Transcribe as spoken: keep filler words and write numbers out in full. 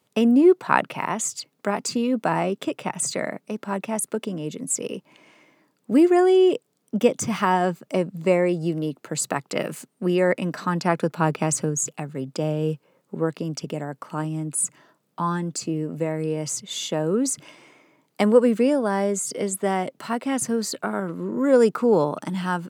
a new podcast brought to you by Kitcaster, a podcast booking agency. We really get to have a very unique perspective. We are in contact with podcast hosts every day, working to get our clients onto various shows. And what we realized is that podcast hosts are really cool and have